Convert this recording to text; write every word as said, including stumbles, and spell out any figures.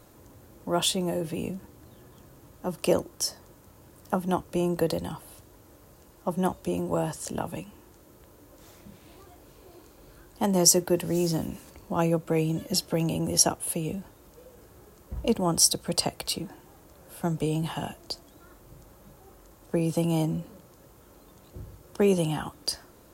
rushing over you, of guilt, of not being good enough, of not being worth loving. And there's a good reason why your brain is bringing this up for you. It wants to protect you from being hurt. Breathing in, breathing out.